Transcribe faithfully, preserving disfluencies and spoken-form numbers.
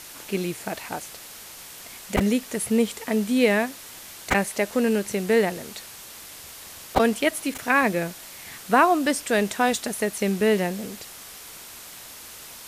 geliefert hast, dann liegt es nicht an dir, dass der Kunde nur zehn Bilder nimmt. Und jetzt die Frage, warum bist du enttäuscht, dass er zehn Bilder nimmt?